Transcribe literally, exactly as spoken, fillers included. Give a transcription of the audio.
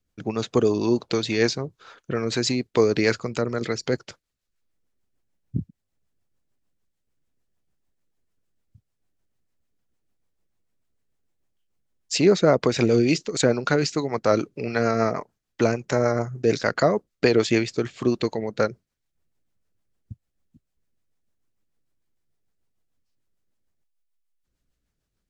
algunos productos y eso, pero no sé si podrías contarme al respecto. Sí, o sea, pues lo he visto, o sea, nunca he visto como tal una planta del cacao, pero sí he visto el fruto como tal.